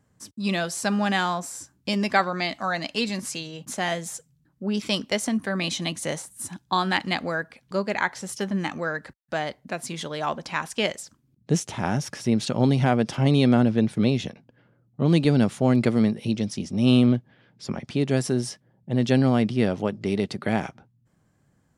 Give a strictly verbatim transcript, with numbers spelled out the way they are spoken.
you know, someone else in the government or in the agency says, we think this information exists on that network. Go get access to the network, but that's usually all the task is. This task seems to only have a tiny amount of information. We're only given a foreign government agency's name, some I P addresses, and a general idea of what data to grab.